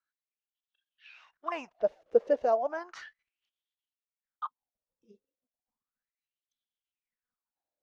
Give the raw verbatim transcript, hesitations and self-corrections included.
Wait, the, the Fifth Element?